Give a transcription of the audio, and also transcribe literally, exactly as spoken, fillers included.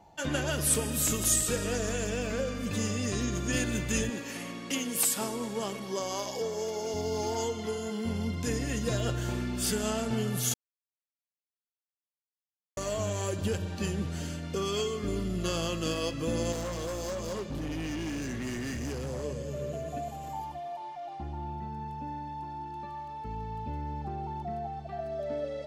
Bana sonsuz sevgi verdin, insanlarla olun diye senin sonra gittim ölümden ebediye.